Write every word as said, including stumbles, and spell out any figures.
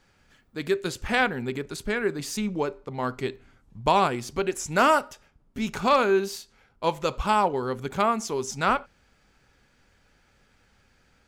They get this pattern. They get this pattern. They see what the market buys. But it's not because of the power of the console. It's not